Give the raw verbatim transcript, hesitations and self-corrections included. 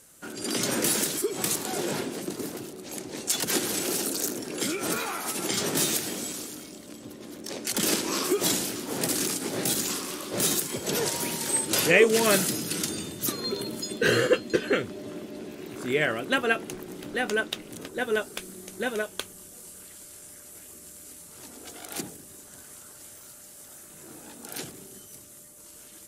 Day one. Sierra, level up, level up, level up, level up.